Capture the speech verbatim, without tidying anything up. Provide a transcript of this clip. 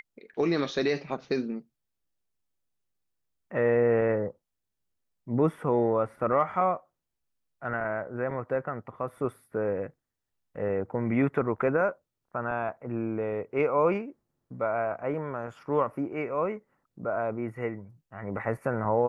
قول لي مشاريع تحفزني. آه، بص هو الصراحة أنا زي ما قلت لك أنا تخصص آه، آه، كمبيوتر وكده. فأنا ال إيه آي بقى أي مشروع فيه إيه آي بقى بيذهلني، يعني بحس إن هو